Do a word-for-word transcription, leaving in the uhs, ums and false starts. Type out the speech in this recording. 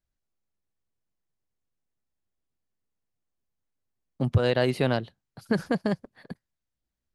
Un poder adicional.